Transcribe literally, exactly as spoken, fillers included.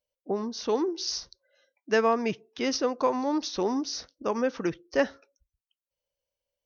omsoms. Det var mycket som kom omsoms, de med flutte.